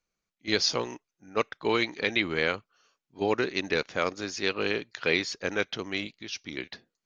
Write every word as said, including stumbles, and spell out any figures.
Ihr Song "Not Going Anywhere" wurde in der Fernsehserie Grey's Anatomy gespielt.